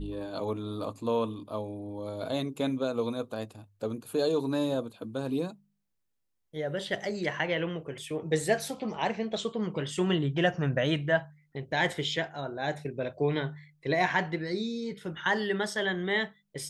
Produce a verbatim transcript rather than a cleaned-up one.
او الاطلال او ايا كان بقى الاغنيه بتاعتها. طب انت في اي اغنيه بتحبها ليها؟ يا باشا اي حاجه لام كلثوم، بالذات صوت ام- عارف انت صوت ام كلثوم اللي يجي لك من بعيد ده. انت قاعد في الشقه ولا قاعد في البلكونه، تلاقي حد بعيد في محل مثلا ما